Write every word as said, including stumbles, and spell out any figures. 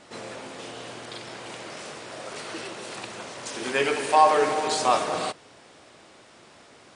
In the name of the Father, and of the Son,